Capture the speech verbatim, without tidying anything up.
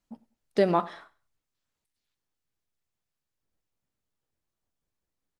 对吗？